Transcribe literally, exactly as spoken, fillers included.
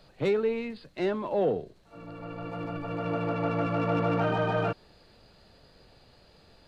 Haley's M O